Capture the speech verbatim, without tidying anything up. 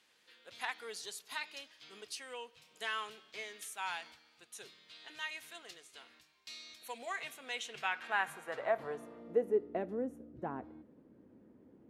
The packer is just packing the material down inside the tube. And now your filling is done. For more information about classes at Everest, visit everest dot